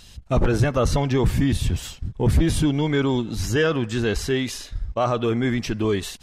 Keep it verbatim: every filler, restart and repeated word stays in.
Apresentação de ofícios. Ofício número zero dezesseis barra dois mil e vinte e dois.